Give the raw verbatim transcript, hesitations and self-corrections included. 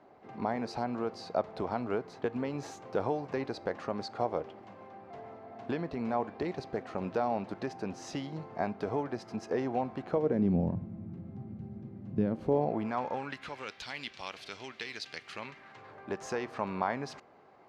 minus one hundred up to one hundred, that means the whole data spectrum is covered. Limiting now the data spectrum down to distance C, and the whole distance A won't be covered anymore. Therefore, we now only cover a tiny part of the whole data spectrum, let's say from minus